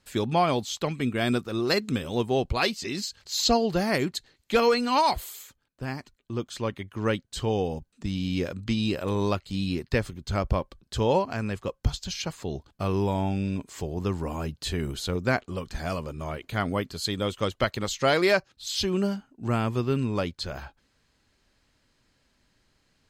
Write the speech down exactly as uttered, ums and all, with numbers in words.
Feel my old stomping ground at the lead mill, of all places, sold out, going off. That looks like a great tour, the Be Lucky Def Guitar Pop tour, and they've got Buster Shuffle along for the ride too. So that looked hell of a night. Can't wait to see those guys back in Australia sooner rather than later.